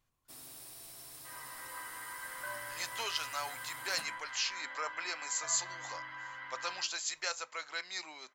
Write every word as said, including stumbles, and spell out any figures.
Мне тоже на у тебя небольшие проблемы со слухом, потому что себя запрограммируют